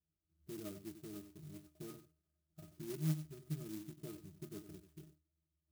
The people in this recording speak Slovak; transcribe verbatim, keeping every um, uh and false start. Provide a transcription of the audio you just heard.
Vydal desať rokov neskôr a Pierre stretne na výške vzniku depresie.